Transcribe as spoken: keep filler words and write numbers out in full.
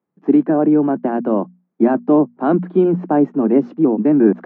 移り変わり終わった後、やっとパンプキンスパイスのレシピを全部